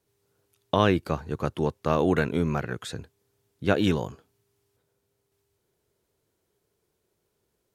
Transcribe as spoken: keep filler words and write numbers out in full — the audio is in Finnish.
Aika, joka tuottaa uuden ymmärryksen ja ilon.